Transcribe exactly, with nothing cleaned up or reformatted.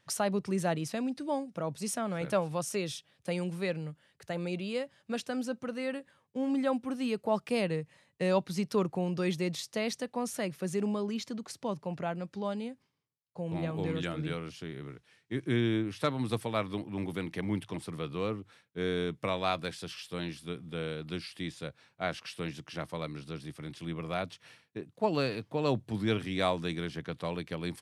que saiba utilizar isso é muito bom para a oposição, não é? Certo. Então, vocês têm um governo que tem maioria, mas estamos a perder um milhão por dia. Qualquer uh, opositor com dois dedos de testa consegue fazer uma lista do que se pode comprar na Polónia com um com, milhão, com de, um euros milhão de euros. Uh, estávamos a falar de um, de um governo que é muito conservador, uh, para lá destas questões de, de, da justiça, às questões de que já falamos das diferentes liberdades. Uh, qual, é, qual é o poder real da Igreja Católica? Ela